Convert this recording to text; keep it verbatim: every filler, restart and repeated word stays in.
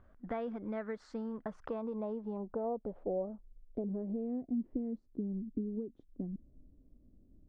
They had never seen a Scandinavian girl before, and her hair and fair skin bewitched them.